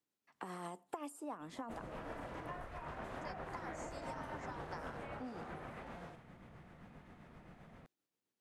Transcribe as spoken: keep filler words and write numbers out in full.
啊、呃，大西洋上的。在大西洋上的。嗯。